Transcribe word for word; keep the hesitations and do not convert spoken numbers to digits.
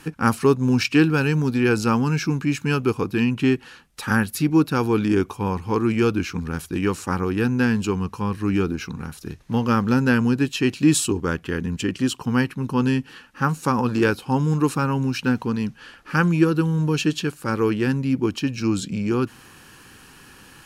افراد مشکل برای مدیریت زمانشون پیش میاد به خاطر اینکه ترتیب و توالی کارها رو یادشون رفته یا فرایند انجام کار رو یادشون رفته. ما قبلا در مورد چک لیست صحبت کردیم. چک لیست کمک میکنه هم فعالیت هامون رو فراموش نکنیم، هم یادمون باشه چه فرایندی با چه جزئیات